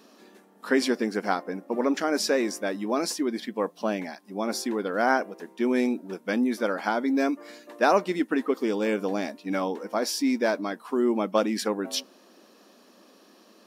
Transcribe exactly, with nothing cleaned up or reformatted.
crazier things have happened. But what I'm trying to say is that you want to see where these people are playing at. You want to see where they're at, what they're doing, with venues that are having them. That'll give you pretty quickly a lay of the land. You know, if I see that my crew, my buddies over at